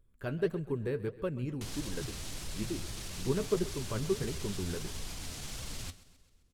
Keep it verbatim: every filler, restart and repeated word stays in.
கந்தகம் கொண்ட வெப்ப நீரூற்று உள்ளது, இது குணப்படுத்தும் பண்புகளைக் கொண்டுள்ளது.